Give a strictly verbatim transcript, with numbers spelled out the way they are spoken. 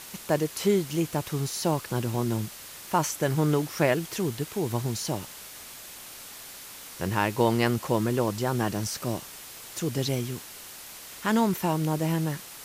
Det tydligt att hon saknade honom, fastän hon nog själv trodde på vad hon sa. Den här gången kommer Lodja när den ska, trodde Reijo. Han omfamnade henne